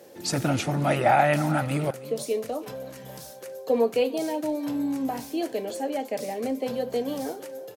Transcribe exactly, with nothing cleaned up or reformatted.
se transforma ya en un amigo. Yo siento como que he llenado un vacío que no sabía que realmente yo tenía